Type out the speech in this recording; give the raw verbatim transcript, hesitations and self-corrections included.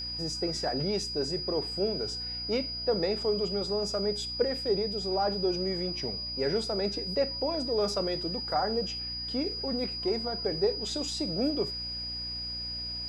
existencialistas e profundas, e também foi um dos meus lançamentos preferidos lá de dois mil e vinte e um. E é justamente depois do lançamento do Carnage que o Nick Cave vai perder o seu segundo